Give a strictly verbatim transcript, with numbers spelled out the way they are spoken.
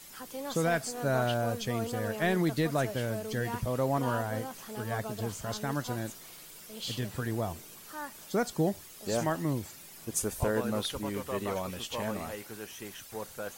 So that's the change there. And we did like the Jerry Dipoto one where I reacted to his press conference, and it it did pretty well. So that's cool. Yeah. Smart move. It's the third most viewed video on this channel.